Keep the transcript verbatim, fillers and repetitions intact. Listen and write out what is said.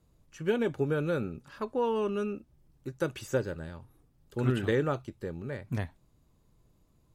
주변에 보면은 학원은 일단 비싸잖아요. 돈을 그렇죠. 내놨기 때문에. 네.